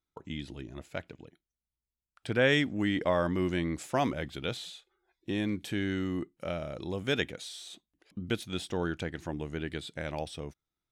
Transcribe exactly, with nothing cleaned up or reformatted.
more easily and effectively. Today, we are moving from Exodus into uh, Leviticus. Bits of this story are taken from Leviticus and also